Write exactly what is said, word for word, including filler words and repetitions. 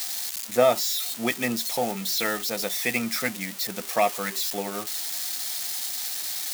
Thus, Whitman's poem serves as a fitting tribute to the proper explorer.